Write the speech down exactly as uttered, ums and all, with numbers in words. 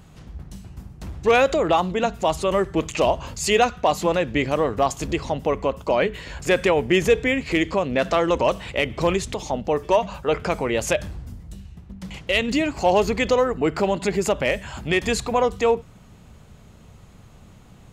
প্রয়াত ৰামবিলাস পাছোৱানৰ পুত্ৰ চিৰাগ পাছোৱানে বিহাৰৰ ৰাজনীতি সম্পৰ্কত কয় যে তেওঁ বিজেপিৰ শীৰ্ষ নেতাৰ লগত এক ঘনিষ্ঠ সম্পৰ্ক ৰক্ষা কৰি আছে এন ডি এৰ সহযোগী দলৰ মুখ্যমন্ত্ৰী হিচাপে নীতিশ কুমাৰক তেওঁ